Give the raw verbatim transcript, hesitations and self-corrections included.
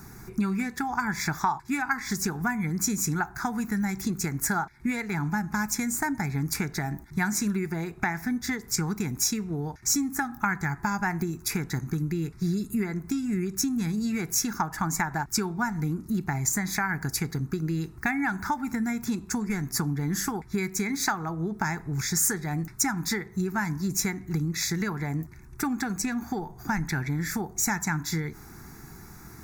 纽约周二十号约二十九万人进行了 COVID 十九 检测，约两万八千三百人确诊，阳性率为 百分之九点七五， 新增 二点八万例确诊病例，已远低于今年一月七号创下的九万零一百三十二个确诊病例。感染 COVID 十九 住院总人数也减少了五百五十四人，降至一万一千零十六人，重症监护患者人数下降至